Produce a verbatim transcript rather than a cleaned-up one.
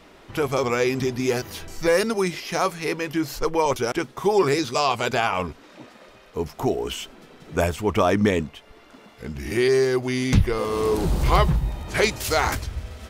of a brained idiot. Then we shove him into the water to cool his lava down. Of course, that's what I meant. And here we go. Hum, take that!